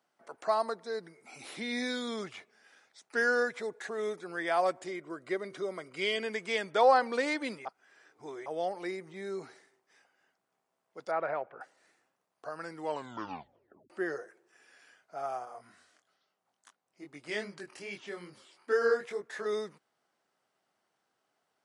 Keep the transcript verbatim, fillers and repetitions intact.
Promises, huge spiritual truths and realities were given to him again and again. Though I'm leaving you, I won't leave you without a helper. Permanent dwelling spirit. Um, he begins to teach him spiritual truths